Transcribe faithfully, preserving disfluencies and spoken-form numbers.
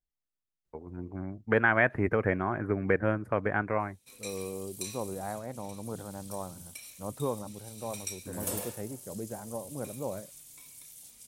Bên iOS thì tôi thấy nó lại dùng bền hơn so với Android. Ờ, đúng rồi, vì iOS nó nó mượt hơn Android mà. Nó thường là một Android, mặc dù ừ. mặc dù tôi thấy thì kiểu bây giờ Android cũng mượt lắm rồi ấy.